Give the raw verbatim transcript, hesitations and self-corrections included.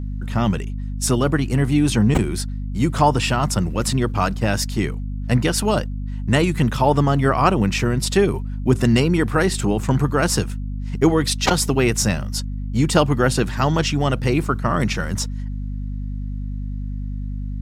comedy, celebrity interviews, or news, you call the shots on what's in your podcast queue. And guess what? Now you can call them on your auto insurance too with the Name Your Price tool from Progressive. It works just the way it sounds. You tell Progressive how much you want to pay for car insurance,